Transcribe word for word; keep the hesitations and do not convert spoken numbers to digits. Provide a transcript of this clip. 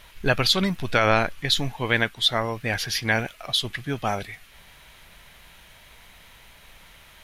La persona imputada es un joven acusado de asesinar a su propio padre.